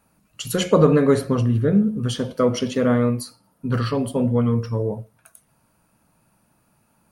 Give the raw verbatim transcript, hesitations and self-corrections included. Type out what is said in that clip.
"Czy coś podobnego jest możliwym?" wyszeptał, przecierając drżącą dłonią czoło.